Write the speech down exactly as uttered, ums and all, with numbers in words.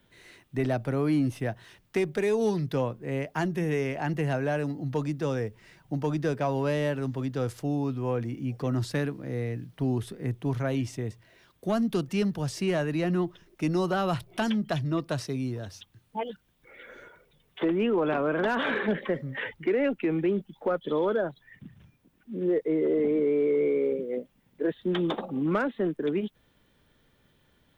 de la provincia. Te pregunto, eh, antes de antes de hablar un, un poquito de un poquito de Cabo Verde, un poquito de fútbol y, y conocer eh, tus eh, tus raíces, ¿cuánto tiempo hacía, Adriano, que no dabas tantas notas seguidas? Te digo la verdad, creo que en veinticuatro horas eh, recibí más entrevistas